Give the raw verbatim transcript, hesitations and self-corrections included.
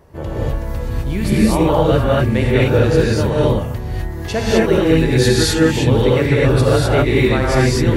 Use the all-in-one button make those as a pillow. Check the link in the description below to get the most updated prices.